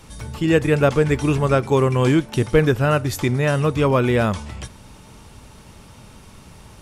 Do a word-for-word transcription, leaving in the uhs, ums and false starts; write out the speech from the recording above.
χίλια τριάντα πέντε κρούσματα κορονοϊού και πέντε θάνατοι στη Νέα Νότια Ουαλία.